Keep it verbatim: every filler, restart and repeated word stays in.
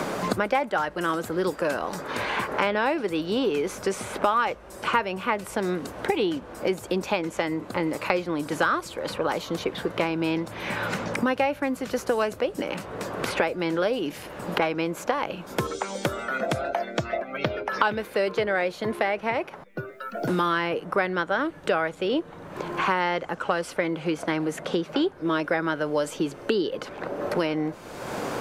My dad died when I was a little girl, and over the years, despite having had some pretty intense and, and occasionally disastrous relationships with gay men, my gay friends have just always been there. Straight men leave, gay men stay. I'm a third generation fag hag. My grandmother, Dorothy, had a close friend whose name was Keithy. My grandmother was his beard when